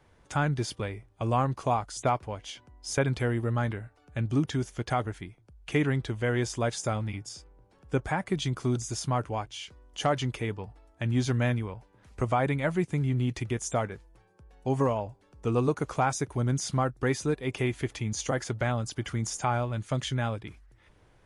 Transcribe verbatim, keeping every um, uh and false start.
Time display, alarm clock, stopwatch, sedentary reminder, and Bluetooth photography, catering to various lifestyle needs. The package includes the smartwatch, charging cable, and user manual, providing everything you need to get started. Overall, the Leluka Classic Women's Smart Bracelet A K fifteen strikes a balance between style and functionality.